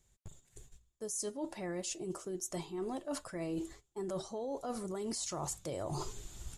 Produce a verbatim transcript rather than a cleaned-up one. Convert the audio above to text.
The civil parish includes the hamlet of Cray and the whole of Langstroth Dale.